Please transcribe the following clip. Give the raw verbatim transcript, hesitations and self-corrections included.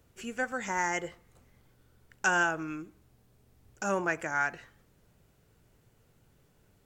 if you've ever had, um, oh my God.